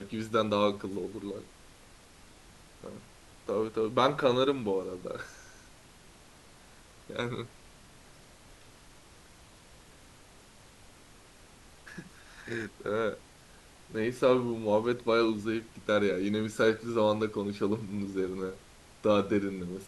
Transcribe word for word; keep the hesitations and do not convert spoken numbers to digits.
Bizden daha akıllı olurlar. Ha. Tabii tabii. Ben kanarım bu arada. Yani evet. Neyse abi, bu muhabbet bayağı uzayıp gider ya. Yine müsait bir zamanda konuşalım bunun üzerine. Daha derinlemesine.